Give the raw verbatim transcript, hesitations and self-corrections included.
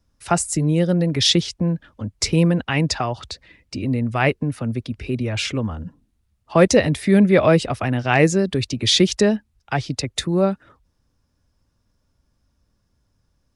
faszinierenden Geschichten und Themen eintaucht, die in den Weiten von Wikipedia schlummern. Heute entführen wir euch auf eine Reise durch die Geschichte, Architektur